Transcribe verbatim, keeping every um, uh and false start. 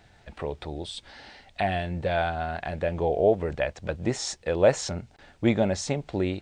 Pro Tools and uh, and then go over that. But this uh, lesson we're going to simply